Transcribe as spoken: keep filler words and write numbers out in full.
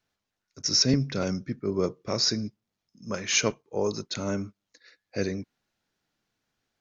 At the same time, people were passing my shop all the time, heading